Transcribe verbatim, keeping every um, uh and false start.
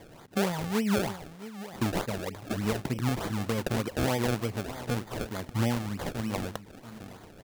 he said, and recognition broke out all over his face like morning sunlight.